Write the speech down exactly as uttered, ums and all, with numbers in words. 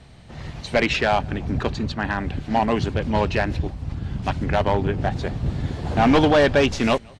It's very sharp and it can cut into my hand. Mono's a bit more gentle. I can grab hold of it better. Now another way of baiting up